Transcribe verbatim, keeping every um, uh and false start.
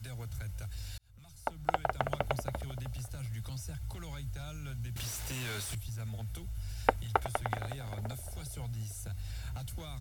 des retraites. Mars bleu est un mois consacré au dépistage du cancer colorectal. Dépisté suffisamment tôt, il peut se guérir neuf fois sur dix. À Thouars,